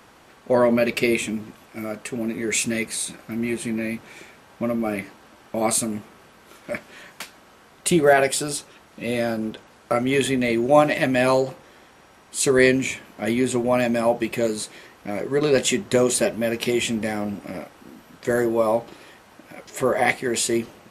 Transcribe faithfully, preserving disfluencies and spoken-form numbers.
oral medication uh, to one of your snakes. I'm using a one of my awesome T-Radixes, and I'm using a one milliliter syringe. I use a one milliliter because uh, it really lets you dose that medication down uh, very well uh, for accuracy.